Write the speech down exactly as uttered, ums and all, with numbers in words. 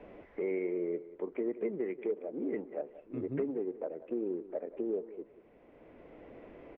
eh, porque depende de qué herramientas, uh-huh. depende de para qué, para qué objetivo.